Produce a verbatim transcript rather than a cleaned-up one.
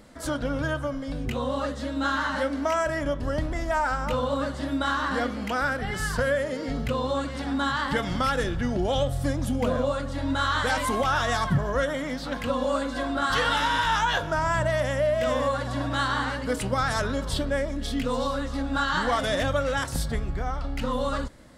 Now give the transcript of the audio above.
To deliver me, Lord, you're mighty. You're mighty to bring me out, Lord, you're mighty. You're mighty to save, Lord, you're mighty. You're mighty to do all things well, Lord, you're mighty. That's why I praise you, Lord, you're mighty. You're mighty, Lord, you're mighty. That's why I lift your name, Jesus. Lord, you're mighty. You are the everlasting God, Lord.